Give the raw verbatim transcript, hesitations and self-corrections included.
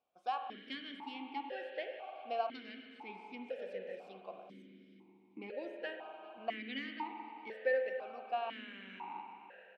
O sea, por cada cien que apueste, me va a pagar seiscientos sesenta y cinco más. Me gusta, me agrada, espero que Toluca